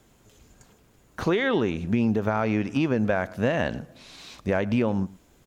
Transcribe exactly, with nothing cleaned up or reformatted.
clearly being devalued even back then. The ideal